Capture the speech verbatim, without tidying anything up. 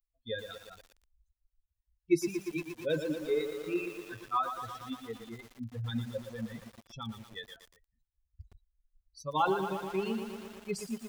किया जाता है। किसी एक गज़ल के तीन अशआर तशरीह के लिए इम्तिहानी वज़ीफे में शामिल किया जाता है। सवाल नंबर तीन, किसी